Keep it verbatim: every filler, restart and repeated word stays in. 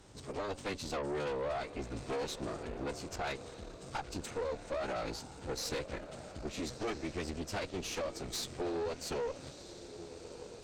But one of the features I really like is the burst mode. It lets you take up to twelve photos per second, which is good because if you're taking shots of sports or